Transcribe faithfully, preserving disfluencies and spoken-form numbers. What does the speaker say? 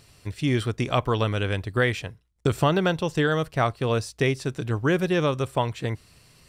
confused with the upper limit of integration. The fundamental theorem of calculus states that the derivative of the function